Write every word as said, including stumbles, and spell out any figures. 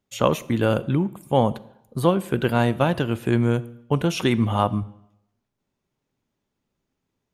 Schauspieler Luke Ford soll für drei weitere Filme unterschrieben haben.